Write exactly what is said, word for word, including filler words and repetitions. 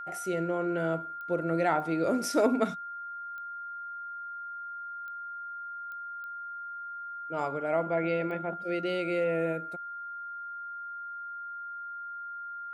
sexy e non pornografico, insomma. No, quella roba che mi hai fatto vedere che...